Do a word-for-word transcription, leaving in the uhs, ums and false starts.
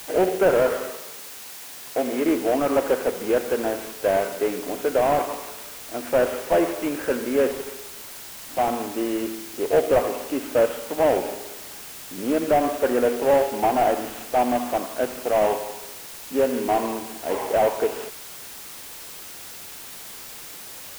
op te rig om hierdie wonderlike gebeurtenis te herdenk. Ons het daar in vers vyftien gelees van die, die opdrag, skies vers twaalf. Neem dan vir julle twaalf manne uit die stamme van Israel, een man uit elke